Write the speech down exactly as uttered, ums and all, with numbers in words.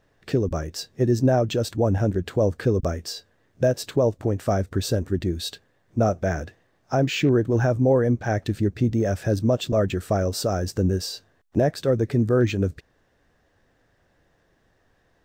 kilobytes, it is now just one hundred twelve kilobytes. That's twelve point five percent reduced. Not bad. I'm sure it will have more impact if your P D F has much larger file size than this. Next are the conversion of